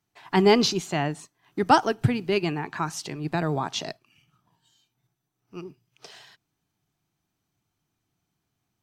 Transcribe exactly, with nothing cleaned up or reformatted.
And then she says, your butt looked pretty big in that costume. You better watch it. Mm.